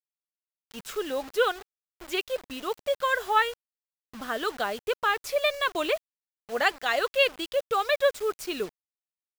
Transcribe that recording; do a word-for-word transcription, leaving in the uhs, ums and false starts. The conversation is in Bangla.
কিছু লোকজন যে কি বিরক্তিকর হয়! ভালো গাইতে পারছিলেন না বলে ওরা গায়কের দিকে টমেটো ছুঁড়ছিল।